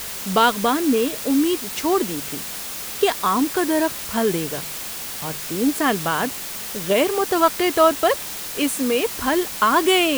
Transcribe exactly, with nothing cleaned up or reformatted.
बागबान ने उम्मीद छोड़ दी थी कि आम का दरख्त फल देगा और तीन साल बाद गैर मुतवक्के तौर पर इसमें फल आ गए।